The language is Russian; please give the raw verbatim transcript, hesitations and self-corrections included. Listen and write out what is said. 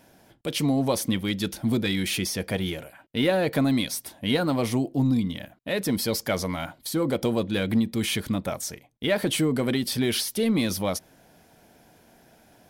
Почему у вас не выйдет выдающаяся карьера? Я экономист, я навожу уныние. Этим все сказано, все готово для гнетущих нотаций. Я хочу говорить лишь с теми из вас,